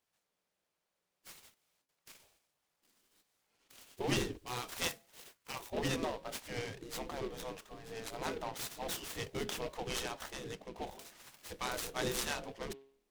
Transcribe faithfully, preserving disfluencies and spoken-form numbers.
Oui, bah après, alors oui et non, parce qu'ils ont quand même besoin du corrigé régional dans le sens où c'est eux qui vont corriger après les concours. C'est pas, c'est pas les tiers, donc même